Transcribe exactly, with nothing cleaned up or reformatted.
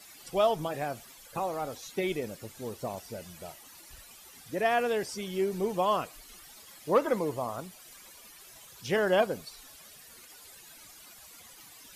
twelve might have Colorado State in it before it's all said and done. Get out of there, C U. Move on. We're going to move on. Jared Evans.